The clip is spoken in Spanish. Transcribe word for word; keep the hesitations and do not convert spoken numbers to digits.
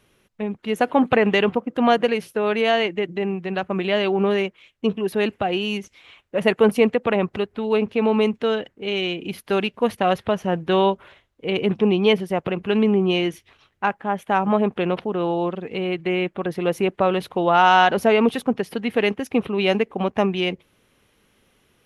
Empieza a comprender un poquito más de la historia de, de, de- de la familia de uno, de incluso del país, a ser consciente, por ejemplo, tú en qué momento eh, histórico estabas pasando eh, en tu niñez. O sea, por ejemplo, en mi niñez, acá estábamos en pleno furor eh, de, por decirlo así, de Pablo Escobar. O sea, había muchos contextos diferentes que influían de cómo también